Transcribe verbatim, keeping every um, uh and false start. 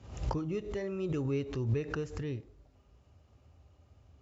Could you tell me the way to Baker Street?